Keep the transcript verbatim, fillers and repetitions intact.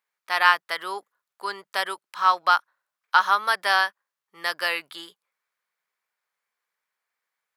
ꯇꯔꯥꯇꯔꯨꯛ ꯀꯨꯟꯇꯔꯨꯛ ꯐꯥꯎꯕ ꯑꯍꯃꯗꯅꯒꯔꯒꯤ